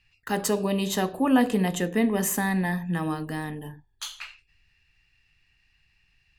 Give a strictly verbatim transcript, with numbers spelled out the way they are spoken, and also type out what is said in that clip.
Katogo ni chakula kinachopendwa sana na Waganda.